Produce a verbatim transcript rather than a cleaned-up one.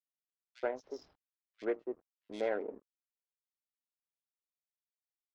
Francis Richard Marion.